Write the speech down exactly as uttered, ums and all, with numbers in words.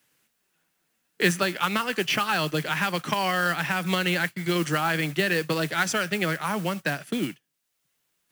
It's like, I'm not like a child. Like I have a car, I have money, I could go drive and get it. But like I started thinking like, I want that food.